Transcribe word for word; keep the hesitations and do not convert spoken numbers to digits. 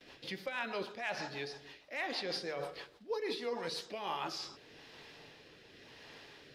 You find those passages, ask yourself, what is your response